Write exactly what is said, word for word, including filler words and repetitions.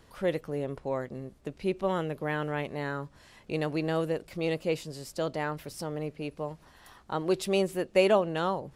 critically important. The people on the ground right now, you know, we know that communications are still down for so many people, um, which means that they don't know